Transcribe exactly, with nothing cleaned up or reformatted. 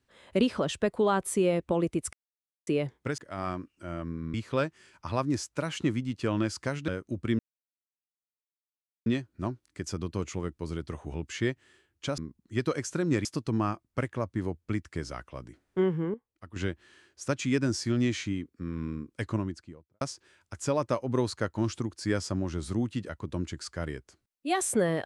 Rýchle špekulácie, politické. Presne a um, rýchle a hlavne strašne viditeľné z každé úprimne. No, keď sa do toho človek pozrie trochu hlbšie. Čas, je to extrémne rýchlo, to má prekvapivo plitké základy. Mm-hmm. Akože stačí jeden silnejší mm, ekonomický odraz a celá tá obrovská konštrukcia sa môže zrútiť ako domček z kariet. Jasné,